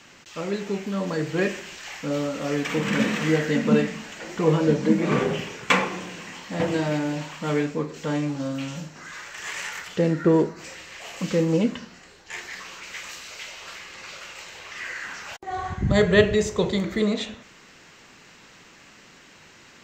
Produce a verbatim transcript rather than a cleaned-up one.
I will cook now my bread. Uh, I will cook here temperature two hundred degrees, and uh, I will put time uh, ten to ten minutes. My bread is cooking finished.